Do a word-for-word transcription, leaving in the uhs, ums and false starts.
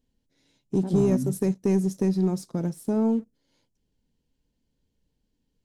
E que essa Amém. certeza esteja em nosso coração,